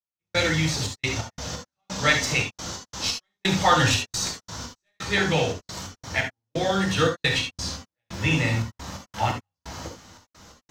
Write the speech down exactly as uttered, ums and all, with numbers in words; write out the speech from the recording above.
better use of state time, red tape, strengthen partnerships, set clear goals, and reward jurisdictions, lean in on